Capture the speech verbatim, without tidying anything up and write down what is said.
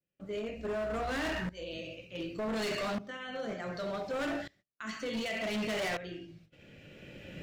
de prórroga del cobro de contado del automotor hasta el día treinta de abril.